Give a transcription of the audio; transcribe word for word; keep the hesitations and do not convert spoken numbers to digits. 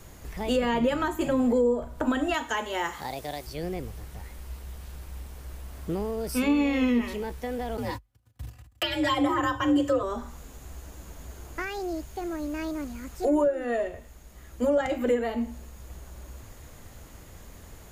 Iya, dia masih nunggu temennya kan ya. Hmm. Kayak nggak ada harapan gitu loh. Weh, mulai Frieren.